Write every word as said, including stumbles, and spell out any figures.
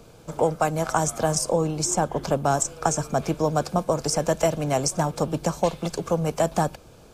კომპანია ყაზტრანსოილის საკუთრებაა. ყაზახმა დიპლომატმა პორტისა და ტერმინალის ნავთობით და ხორბლით უფრო მეტად დატოვა.